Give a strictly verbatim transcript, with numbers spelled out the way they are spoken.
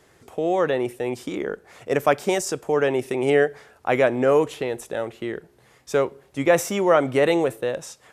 Support anything here. And if I can't support anything here, I got no chance down here. So do you guys see where I'm getting with this?